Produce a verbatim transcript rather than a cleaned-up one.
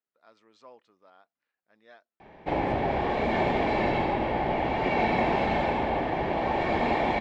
as a result of that, and yet